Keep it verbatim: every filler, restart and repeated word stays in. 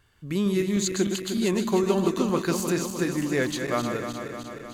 bin yedi yüz kırk iki yeni kovid on dokuz vakası tespit edildiği açıklandı.